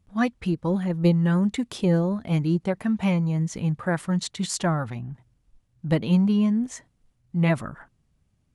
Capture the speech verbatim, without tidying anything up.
White people have been known to kill and eat their companions in preference to starving, but Indians, never.